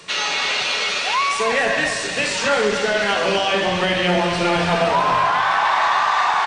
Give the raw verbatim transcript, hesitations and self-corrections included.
So yeah, this, this show is going out live on Radio one tonight. How about that?